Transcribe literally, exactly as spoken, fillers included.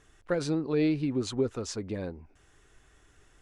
Presently he was with us again.